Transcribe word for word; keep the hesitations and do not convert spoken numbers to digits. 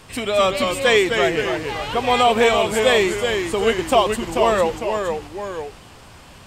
to the, uh, to the stage right here. Come on over here on the stage so we can talk to the world.